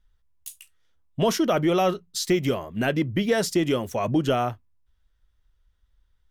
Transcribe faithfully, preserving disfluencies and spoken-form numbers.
Moshood Abiola Stadium na the biggest stadium for Abuja.